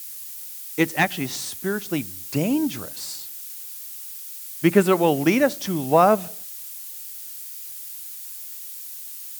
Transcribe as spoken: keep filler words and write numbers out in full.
It's actually spiritually dangerous because it will lead us to love